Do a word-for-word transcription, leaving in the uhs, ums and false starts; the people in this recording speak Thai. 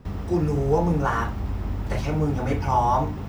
กูรู้ว่ามึงรักแต่แค่มึงยังไม่พร้อม